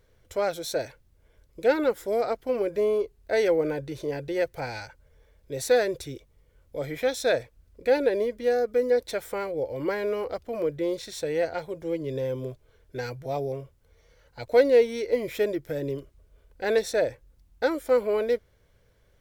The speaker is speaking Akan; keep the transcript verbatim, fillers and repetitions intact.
toa so sɛ Ghanafoɔ apɔmuden ɛyɛ wɔn adehiadeɛ paa ne sɛ nti wɔhwehwɛ sɛ Ghanani biara benya kyɛfa wɔ ɔman no apɔmuden hyehyɛeɛ ahodoɔ nyinaa mu na aboa wɔn. Akwanya yi nhwɛ nipa anim ɛne sɛ ɛmfa ho ne